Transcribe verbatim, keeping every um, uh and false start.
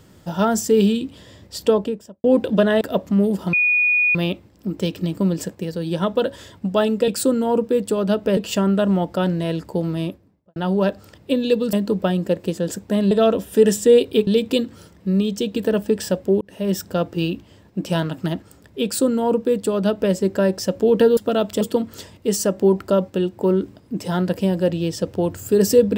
यहाँ से ही स्टॉक एक सपोर्ट बनाए अप मूव हमें देखने को मिल सकती है। तो यहाँ पर बाइंग का एक सौ नौ रुपये चौदह पैसे शानदार मौका नेल्को में बना हुआ है। इन लेवल्स हैं तो बाइंग करके चल सकते हैं और फिर से एक, लेकिन नीचे की तरफ एक सपोर्ट है, इसका भी ध्यान रखना है। एक सौ नौ रुपये चौदह पैसे का एक सपोर्ट है, तो उस पर आप दोस्तों इस सपोर्ट का बिल्कुल ध्यान रखें। अगर ये सपोर्ट फिर से